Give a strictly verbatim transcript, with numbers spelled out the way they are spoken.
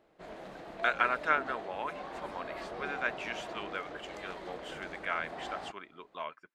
And, and I don't know why, if I'm honest. Whether they just thought they were just going to waltz through the game, 'cause that's what it looked like. The